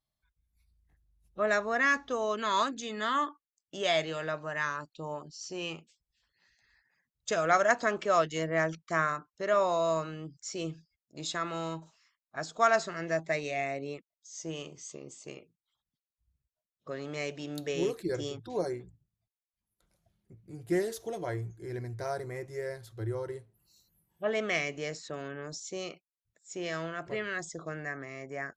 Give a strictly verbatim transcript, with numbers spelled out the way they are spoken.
Ho lavorato, no, oggi no, ieri ho lavorato, sì. Cioè, ho lavorato anche oggi in realtà, però mm, sì, diciamo, a scuola sono andata ieri, sì, sì, sì, con i miei Volevo bimbetti. chiederti, tu hai... In che scuola vai? Elementari, medie, superiori? Alle medie sono, sì, sì, ho una Ma prima e una seconda media.